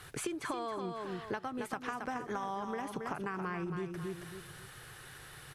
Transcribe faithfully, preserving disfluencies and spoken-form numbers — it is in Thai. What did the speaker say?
สิ้นเชิงแล้วก็มีสภาพแวดล้อมและสุขอนามัยดี